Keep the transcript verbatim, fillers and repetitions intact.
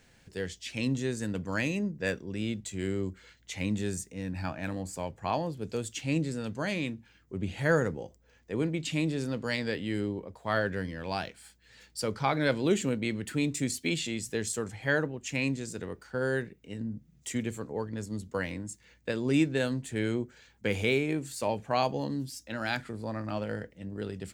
There's changes in the brain that lead to changes in how animals solve problems, but those changes in the brain would be heritable. They wouldn't be changes in the brain that you acquire during your life. So cognitive evolution would be between two species, there's sort of heritable changes that have occurred in two different organisms' brains that lead them to behave, solve problems, interact with one another in really different